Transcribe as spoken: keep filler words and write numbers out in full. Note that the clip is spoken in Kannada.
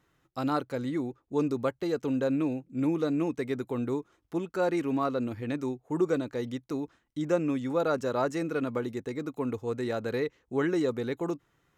ಅನಾರ್ಕಲಿಯು ಒಂದು ಬಟ್ಟೆಯ ತುಂಡನ್ನೂ ನೂಲನ್ನೂ ತೆಗೆದುಕೊಂಡು ಪುಲ್ಕಾರೀ ರುಮಾಲನ್ನು ಹೆಣೆದು ಹುಡುಗನ ಕೈಗಿತ್ತು ಇದನ್ನು ಯುವರಾಜ ರಾಜೇಂದ್ರನ ಬಳಿಗೆ ತೆಗೆದುಕೊಂಡು ಹೋದೆಯಾದರೆ ಒಳ್ಳೆಯ ಬೆಲೆ ಕೊಡುತ್ತಿದ್ದೆನು